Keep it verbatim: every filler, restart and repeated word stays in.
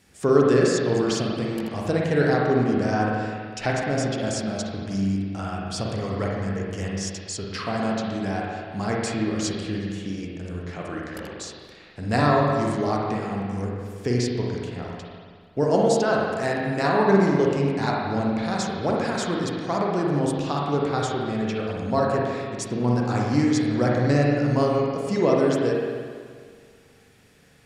For this over something, Authenticator app wouldn't be bad. Text message S M S would be um, something I would recommend against, so try not to do that. My two are security key and the recovery codes. And now you've locked down your Facebook account. We're almost done, and now we're going to be looking at one password. one password is probably the most popular password manager on the market. It's the one that I use and recommend among a few others that